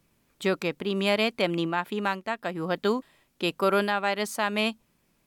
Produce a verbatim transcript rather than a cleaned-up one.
જો કે પ્રીમિયરે તેમની માફી માંગતા કહ્યું હતું કે કોરોના વાયરસ સામે